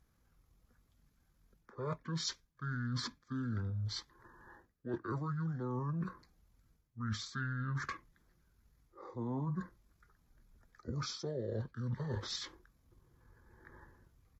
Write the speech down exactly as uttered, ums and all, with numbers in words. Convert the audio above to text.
Practice these themes. Whatever you learned, received, heard, or saw in us.